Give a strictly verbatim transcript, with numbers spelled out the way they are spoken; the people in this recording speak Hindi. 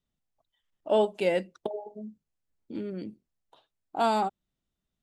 ओके तो हम्म